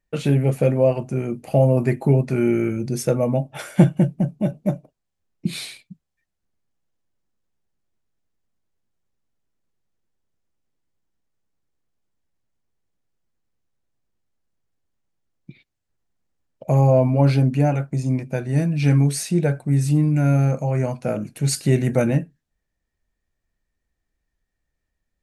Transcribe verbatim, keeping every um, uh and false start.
Il va falloir de prendre des cours de, de sa maman. Ah, moi, j'aime bien la cuisine italienne. J'aime aussi la cuisine euh, orientale, tout ce qui est libanais.